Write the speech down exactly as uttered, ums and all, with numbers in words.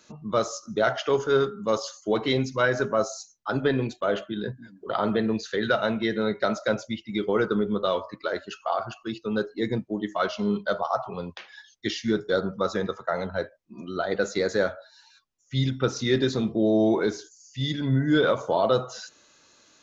was Werkstoffe, was Vorgehensweise, was Anwendungsbeispiele oder Anwendungsfelder angeht, eine ganz, ganz wichtige Rolle, damit man da auch die gleiche Sprache spricht und nicht irgendwo die falschen Erwartungen geschürt werden, was ja in der Vergangenheit leider sehr, sehr viel passiert ist und wo es viel Mühe erfordert,